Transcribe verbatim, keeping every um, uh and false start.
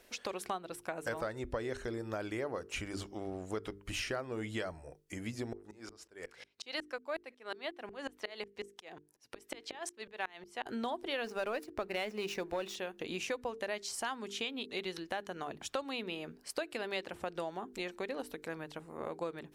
что Руслан рассказывал. Это они поехали налево через в эту песчаную яму и, видимо, в ней застряли. Через какой-то километр мы застряли в песке. Спустя час выбираемся, но при развороте погрязли еще больше. Еще полтора часа мучений и результата ноль. Что мы имеем? сто километров от дома. Я же говорила, сто километров в Гомель.